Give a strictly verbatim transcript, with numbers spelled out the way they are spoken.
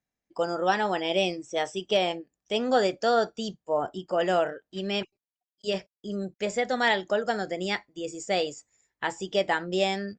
conurbano bonaerense, así que tengo de todo tipo y color. Y me y, es- y empecé a tomar alcohol cuando tenía dieciséis, así que también